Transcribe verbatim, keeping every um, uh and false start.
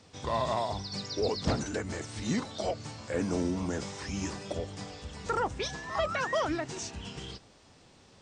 Όταν λέμε φύρκο, εννοούμε φύρκο. Τροφή με τα όλα της.